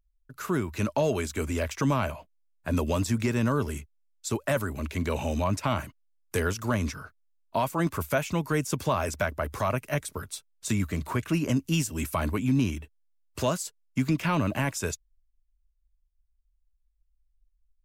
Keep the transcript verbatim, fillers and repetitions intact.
Your crew can always go the extra mile, and the ones who get in early so everyone can go home on time. There's Grainger, offering professional-grade supplies backed by product experts so you can quickly and easily find what you need. Plus, you can count on access